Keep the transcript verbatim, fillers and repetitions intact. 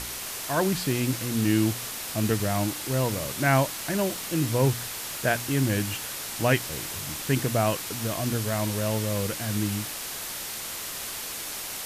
are we seeing a new Underground Railroad? Now, I don't invoke that image lightly. Think about the Underground Railroad and the